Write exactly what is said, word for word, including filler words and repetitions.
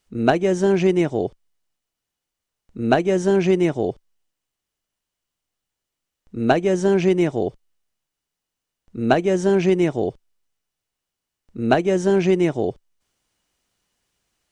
Magasins généraux. Magasins généraux. Magasins généraux. Magasins généraux. Magasins généraux.